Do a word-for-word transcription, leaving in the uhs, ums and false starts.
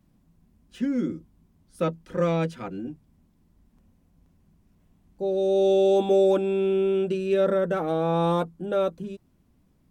ชื่อศรัทธาฉันโกมลเดียรดาษนาที